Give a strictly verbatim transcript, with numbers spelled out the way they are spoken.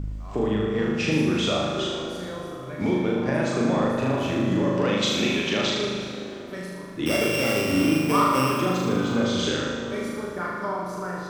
For your air chamber size. Movement past the mark tells you your brakes need adjustment. The other county need that an adjustment is necessary. Facebook.com slash